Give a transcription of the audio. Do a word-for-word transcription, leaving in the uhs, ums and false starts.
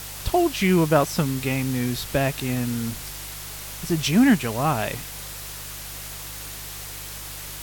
told you about some game news back in, was it June or July?